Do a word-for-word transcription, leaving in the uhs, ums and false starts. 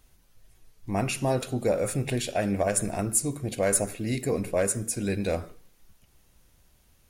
Manchmal trug er öffentlich einen weißen Anzug mit weißer Fliege und weißem Zylinder.